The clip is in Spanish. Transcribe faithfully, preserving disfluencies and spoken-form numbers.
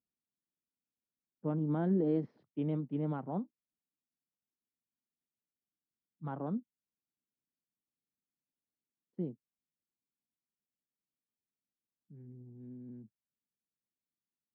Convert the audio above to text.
¿Tu animal es, tiene, tiene marrón? ¿Marrón? Sí. Mm,